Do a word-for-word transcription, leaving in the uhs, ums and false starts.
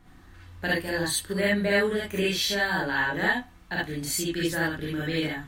perquè les podem veure créixer a l'arbre a principis de la primavera.